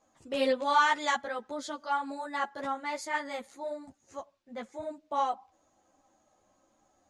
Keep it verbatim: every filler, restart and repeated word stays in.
Billboard la propuso como una promesa de fun, de fun pop.